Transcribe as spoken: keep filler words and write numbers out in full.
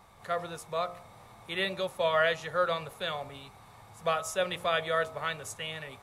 cover this buck. He didn't go far, as you heard on the film. He was about seventy-five yards behind the stand, and he